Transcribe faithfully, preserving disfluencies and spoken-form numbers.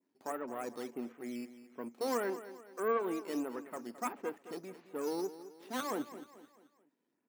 part of why breaking free from porn early in the recovery process can be so challenging.